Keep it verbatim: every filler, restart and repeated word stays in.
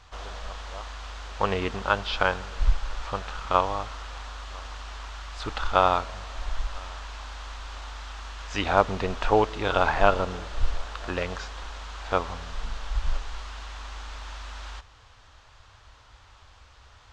ohne jeden Anschein von Trauer zu tragen. Sie haben den Tod ihrer Herren längst verwunden.